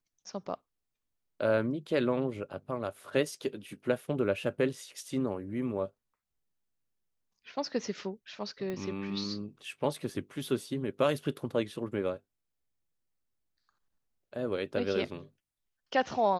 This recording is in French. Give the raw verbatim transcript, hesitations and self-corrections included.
Sympa. Heu, Michel-Ange a peint la fresque du plafond de la chapelle Sixtine en huit mois. Je pense que c'est faux, je pense que c'est plus. Mmh, je pense que c'est plus aussi, mais par esprit de contradiction, je mets vrai. Eh ouais, tu avais OK. raison. quatre ans, hein.